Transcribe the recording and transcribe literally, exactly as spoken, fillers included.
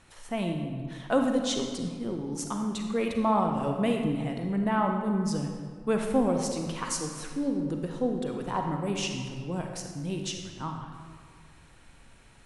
Thane, over the Chiltern Hills, on to Great Marlow, Maidenhead, and renowned Windsor, where forest and castle thrilled the beholder with admiration for the works of nature and art.